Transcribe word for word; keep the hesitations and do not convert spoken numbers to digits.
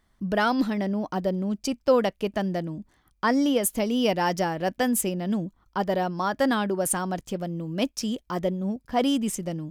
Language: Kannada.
ಬ್ರಾಹ್ಮಣನು ಅದನ್ನು ಚಿತ್ತೋಡಕ್ಕೆ ತಂದನು, ಅಲ್ಲಿಯ ಸ್ಥಳೀಯ ರಾಜ ರತನ್ ಸೇನನು ಅದರ ಮಾತನಾಡುವ ಸಾಮರ್ಥ್ಯವನ್ನು ಮೆಚ್ಚಿ ಅದನ್ನು ಖರೀದಿಸಿದನು.